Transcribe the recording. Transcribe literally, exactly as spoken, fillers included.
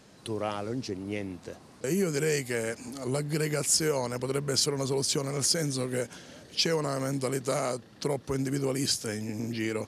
Naturale, non c'è niente. Io direi che l'aggregazione potrebbe essere una soluzione, nel senso che c'è una mentalità troppo individualista in giro.